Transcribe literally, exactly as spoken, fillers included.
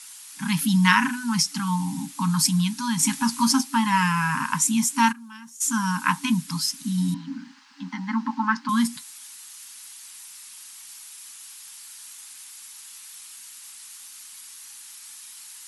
refinar nuestro conocimiento de ciertas cosas para así estar más uh, atentos y entender un poco más todo esto.